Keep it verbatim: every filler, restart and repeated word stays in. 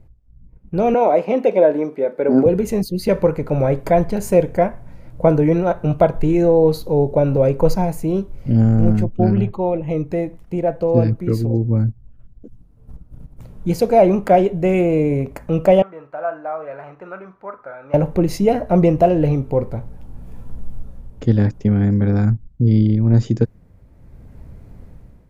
No, no, hay gente que la limpia, pero Mm, vuelve y se ensucia porque como hay canchas cerca, cuando hay una- un partido o cuando hay cosas así, ah, mucho claro, público, la gente tira todo al se piso. preocupa. Y eso que hay un calle de un calle ambiental al lado y a la gente no le importa, ni a los policías ambientales les importa. Qué lástima, en verdad. Y una situación